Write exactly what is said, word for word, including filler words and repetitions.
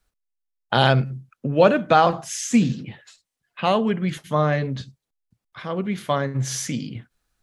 Um, what about C? How would we find, how would we find C?